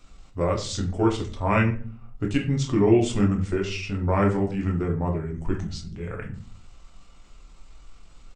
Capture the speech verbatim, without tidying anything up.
Thus, in course of time, the kittens could all swim and fish and rivaled even their mother in quickness and daring.